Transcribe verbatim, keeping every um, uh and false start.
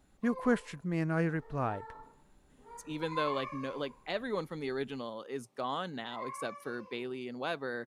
You questioned me and I replied. Even though like no, like everyone from the original is gone now except for Bailey and Weber,